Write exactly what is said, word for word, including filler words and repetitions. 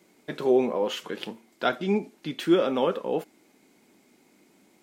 Drohung aussprechen. Da ging die Tür erneut auf.